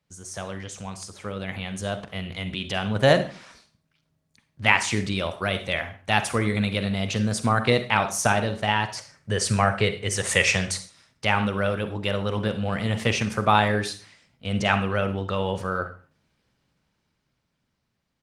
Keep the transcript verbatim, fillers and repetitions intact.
the seller just wants to throw their hands up and, and be done with it, that's your deal right there. That's where you're going to get an edge in this market. Outside of that, this market is efficient. Down the road, it will get a little bit more inefficient for buyers, and down the road, we'll go over